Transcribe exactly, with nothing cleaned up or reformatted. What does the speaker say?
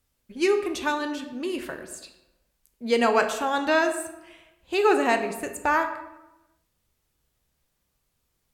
You can challenge me first. You know what Sean does? He goes ahead and he sits back